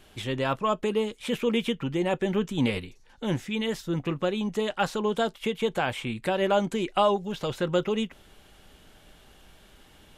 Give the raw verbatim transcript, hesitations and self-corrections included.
și de aproapele și solicitudinea pentru tineri. În fine, Sfântul Părinte a salutat cercetașii care la întâi august au sărbătorit